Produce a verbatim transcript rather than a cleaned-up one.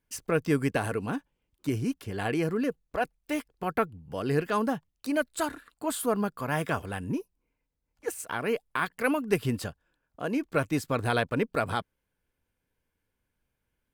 यस प्रतियोगिताहरूमा केही खेलाडीहरूले प्रत्येक पटक बल हिर्काउँदा किन चर्को स्वरमा कराएका होलान् नि? यो साह्रै आक्रामक देखिन्छ अनि प्रतिस्पर्धालाई पनि प्रभाव